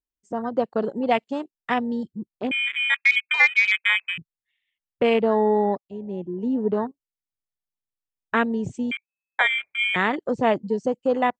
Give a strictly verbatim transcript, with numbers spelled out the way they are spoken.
Estamos de acuerdo. Mira que a mí, mm, en pero en el libro, a mí sí, al final, o sea, yo sé que la